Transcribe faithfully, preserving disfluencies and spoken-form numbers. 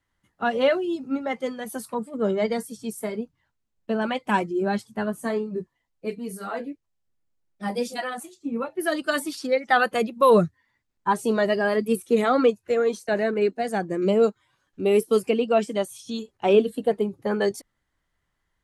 Ó, eu e me metendo nessas confusões, né, de assistir série pela metade. Eu acho que tava saindo episódio, a deixaram assistir. O episódio que eu assisti, ele tava até de boa. Assim, mas a galera disse que realmente tem uma história meio pesada. Meu, meu esposo que ele gosta de assistir, aí ele fica tentando